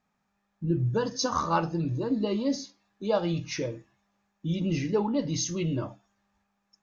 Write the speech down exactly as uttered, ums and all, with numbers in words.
Nebberttex ɣer temda n layas i aɣ-yeččan, yennejla ula d iswi-nneɣ.